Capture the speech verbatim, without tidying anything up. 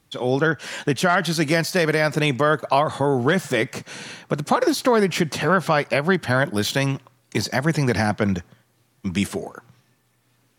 older. The charges against David Anthony Burke are horrific, but the part of the story that should terrify every parent listening is everything that happened before.